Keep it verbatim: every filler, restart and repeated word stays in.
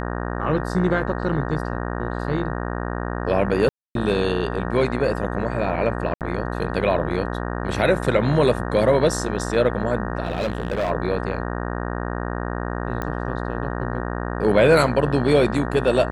عربية الصين دي باعت اكتر من تسلا، انت متخيل؟ العربيات البي واي دي بقت رقم واحد على العالم في العربيات، في انتاج العربيات. مش عارف في العموم ولا في الكهرباء بس بس هي رقم واحد على العالم في انتاج العربيات يعني. هي تحفه يا اسطى، تحفه بجد. وبعيدا عن برضه بي واي دي وكده، لا